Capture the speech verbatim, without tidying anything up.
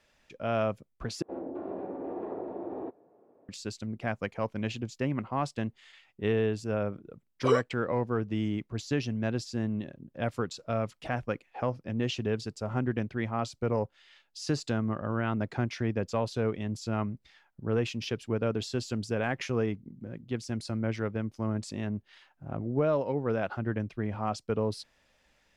of precision system, the Catholic Health Initiatives. Damon Hostin is uh, director over the precision medicine efforts of Catholic Health Initiatives. It's a one hundred three hospital system around the country that's also in some relationships with other systems that actually uh, gives them some measure of influence in uh, well over that one hundred three hospitals.